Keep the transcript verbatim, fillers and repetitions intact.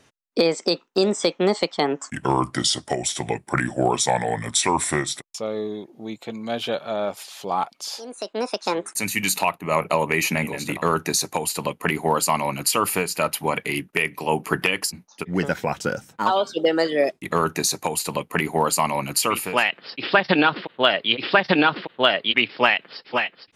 is insignificant. The Earth is supposed to look pretty horizontal on its surface. So we can measure Earth flat. Insignificant. Since you just talked about elevation angles, the Earth is supposed to look pretty horizontal on its surface. That's what a big globe predicts. With a flat Earth. How else would they measure it? The Earth is supposed to look pretty horizontal on its surface. Be flat. Be flat enough for flat. You be flat enough for flat. You be flat. Flat.